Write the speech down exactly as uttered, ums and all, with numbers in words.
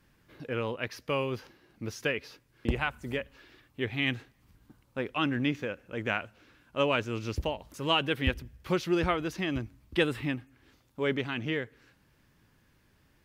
it'll expose mistakes. You have to get your hand like underneath it like that. Otherwise it'll just fall. It's a lot different. You have to push really hard with this hand and get this hand way behind here.